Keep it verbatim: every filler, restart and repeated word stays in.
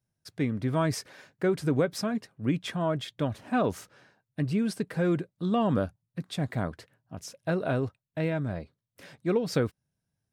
Beam device, go to the website recharge dot health and use the code LLAMA at checkout. That's L L A M A. You'll also